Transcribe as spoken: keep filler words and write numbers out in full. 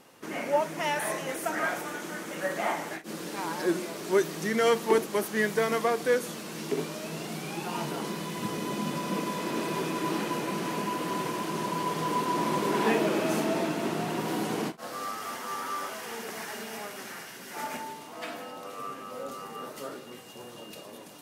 Walk past in summer. Is, what, do you know if what, what's being done about this?